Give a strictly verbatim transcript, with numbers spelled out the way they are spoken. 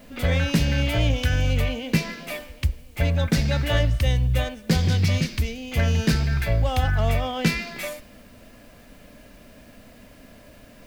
Dream. Pick up, pick up life sentence down a G P. Whoa.